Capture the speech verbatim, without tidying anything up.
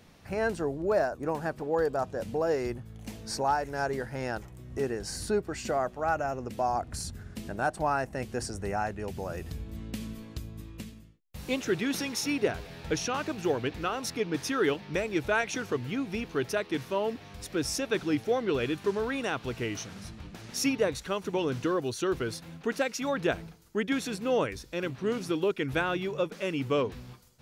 hands are wet, you don't have to worry about that blade sliding out of your hand. It is super sharp right out of the box, and that's why I think this is the ideal blade. Introducing SeaDek, a shock-absorbent non-skid material manufactured from U V-protected foam specifically formulated for marine applications. SeaDek's comfortable and durable surface protects your deck, reduces noise, and improves the look and value of any boat.